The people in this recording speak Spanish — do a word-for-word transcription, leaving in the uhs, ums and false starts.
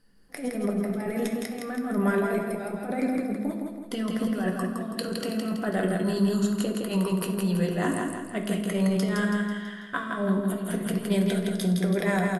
que ocupar el tema normal adecuado para el grupo. Tengo que hablar con otro tema para los niños que tengo que nivelar a que estén ya a un requerimiento de quinto grado.